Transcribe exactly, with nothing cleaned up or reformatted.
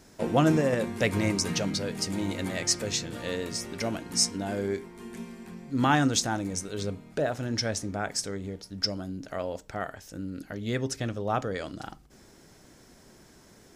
One of the big names that jumps out to me in the exhibition is the Drummonds. Now, my understanding is that there's a bit of an interesting backstory here to the Drummond Earl of Perth, and are you able to kind of elaborate on that?